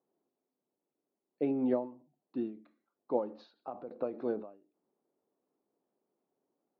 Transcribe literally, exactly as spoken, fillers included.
Eingion, Dug, Goets, Aberdâi Gleddau.